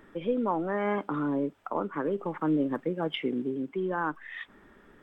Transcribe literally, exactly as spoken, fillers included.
希望咧係安排呢個訓練係比較全面啲啦。